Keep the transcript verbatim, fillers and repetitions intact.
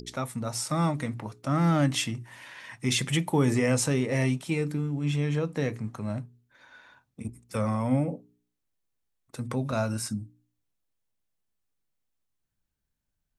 da fundação, que é importante, esse tipo de coisa. E essa aí, é aí que entra o engenheiro geotécnico, né? Então, tô empolgado, assim.